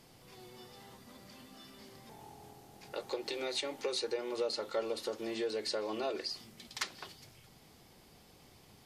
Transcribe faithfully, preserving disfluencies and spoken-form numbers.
A continuación procedemos a sacar los tornillos hexagonales.